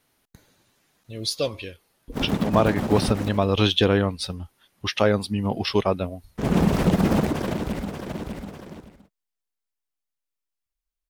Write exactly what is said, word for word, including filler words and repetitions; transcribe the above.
— Nie ustąpię! — krzyknął Marek głosem niemal rozdzierającym, puszczając mimo uszu Radę.